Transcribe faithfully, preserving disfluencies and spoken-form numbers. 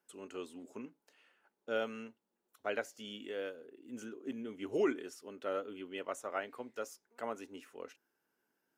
zu untersuchen, ähm, weil das die äh, Insel innen irgendwie hohl ist und da irgendwie mehr Wasser reinkommt, das kann man sich nicht vorstellen.